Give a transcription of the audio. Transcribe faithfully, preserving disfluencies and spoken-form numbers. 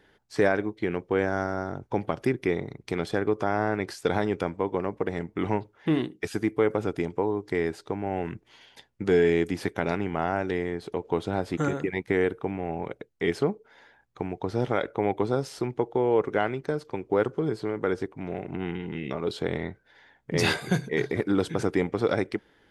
sea algo que uno pueda compartir, que, que no sea algo tan extraño tampoco, ¿no? Por ejemplo, Mm, este tipo de pasatiempo que es como de disecar animales o cosas así que ah, tienen que ver como eso, como cosas, ra- como cosas un poco orgánicas con cuerpos, eso me parece como, mm, no lo sé. ya. Eh, eh, eh, los pasatiempos hay que